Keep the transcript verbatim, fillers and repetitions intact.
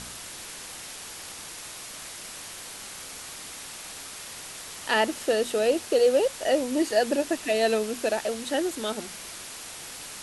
عارف شوية كلمات مش قادرة اتخيلهم بصراحة ومش عايزة اسمعهم.